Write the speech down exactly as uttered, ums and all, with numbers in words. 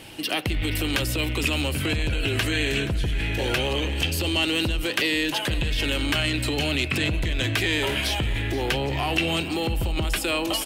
I keep it to myself cause I'm afraid of the rage. Oh, some man will never age, conditioning mind to only think in a cage. Whoa, I want more for myself.